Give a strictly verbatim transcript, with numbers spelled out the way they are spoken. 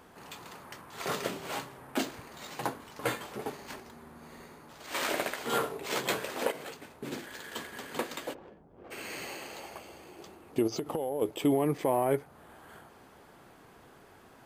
Give us a call at two one five,